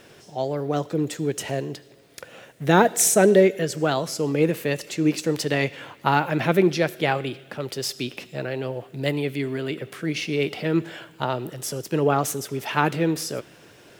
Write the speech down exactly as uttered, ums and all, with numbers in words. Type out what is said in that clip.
All are welcome to attend. That Sunday as well, so May the fifth, two weeks from today, uh, I'm having Jeff Gowdy come to speak, and I know many of you really appreciate him, um, and so it's been a while since we've had him, so